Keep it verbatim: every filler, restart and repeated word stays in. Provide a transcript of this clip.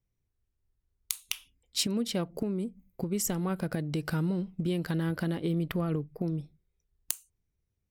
Kimu kya kkumi kubisaamu akakadde kamu byenkanankana emitwalo kkumi.